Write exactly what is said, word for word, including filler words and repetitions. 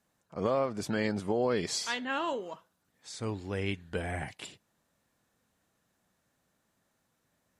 I love this man's voice. I know. So laid back.